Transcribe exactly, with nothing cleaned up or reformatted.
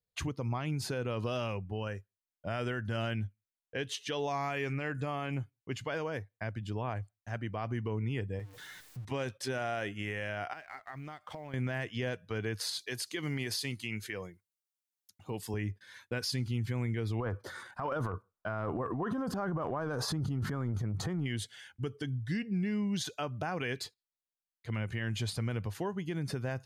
with the mindset of, oh boy, uh, they're done. It's July and they're done, which, by the way, happy July. Happy Bobby Bonilla Day. But uh, yeah, I, I'm not calling that yet, but it's it's giving me a sinking feeling. Hopefully that sinking feeling goes away. However, uh, we're, we're going to talk about why that sinking feeling continues. But the good news about it coming up here in just a minute. Before we get into that,